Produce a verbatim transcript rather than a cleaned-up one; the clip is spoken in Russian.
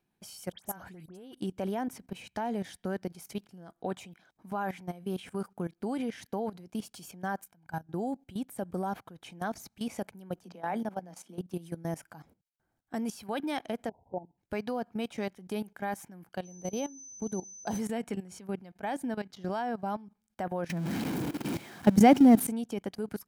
в сердцах людей, и итальянцы посчитали, что это действительно очень важная вещь в их культуре, что в две тысячи семнадцатом году пицца была включена в список нематериального наследия ЮНЕСКО. А на сегодня это все. Пойду отмечу этот день красным в календаре. Буду обязательно сегодня праздновать. Желаю вам того же. Обязательно оцените этот выпуск